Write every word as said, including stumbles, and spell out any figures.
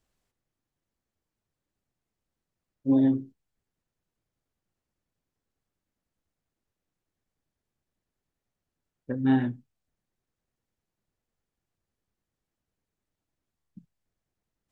مم. تمام.